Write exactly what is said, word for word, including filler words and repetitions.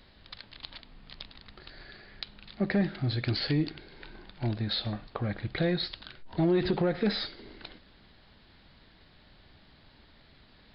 Okay, as you can see, all these are correctly placed. Now we need to correct this.